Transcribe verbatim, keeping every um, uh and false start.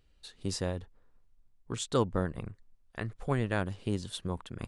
he said, were still burning, and pointed out a haze of smoke to me.